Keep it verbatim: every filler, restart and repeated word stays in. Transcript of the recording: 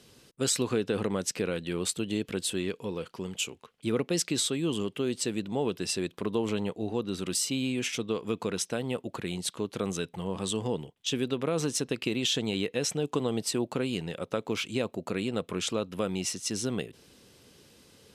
Ви слухаєте Громадське радіо. У студії працює Олег Климчук. Європейський Союз готується відмовитися від продовження угоди з Росією щодо використання українського транзитного газогону. Чи відобразиться таке рішення ЄС на економіці України, а також як Україна пройшла два місяці зими?